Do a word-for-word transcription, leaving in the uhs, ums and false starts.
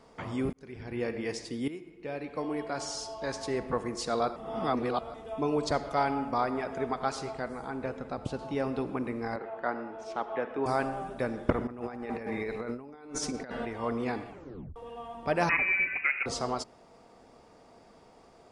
Wahyu Triharyadi S C Y dari komunitas S C Y Provinsi Jawa Timur mengucapkan banyak terima kasih karena Anda tetap setia untuk mendengarkan sabda Tuhan dan permenungannya dari renungan singkat Dehonian. Pada hari bersama